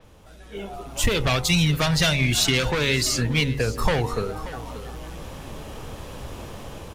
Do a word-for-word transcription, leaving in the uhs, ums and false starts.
确保经营方向与协会使命的扣合